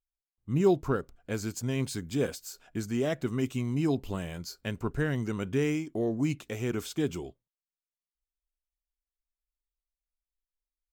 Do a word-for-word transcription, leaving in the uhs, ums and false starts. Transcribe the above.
Meal prep, as its name suggests, is the act of making meal plans and preparing them a day or week ahead of schedule.